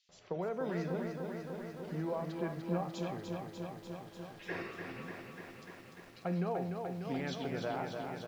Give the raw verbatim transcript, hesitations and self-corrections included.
For whatever reason, you opted not to. I know the answer to that.